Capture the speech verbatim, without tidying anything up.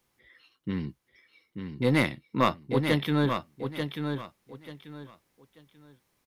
うん。うん。でね、まあ、おっちゃんちの、まあ、おっちゃんちの、おっちゃんちの、おっちゃんちの、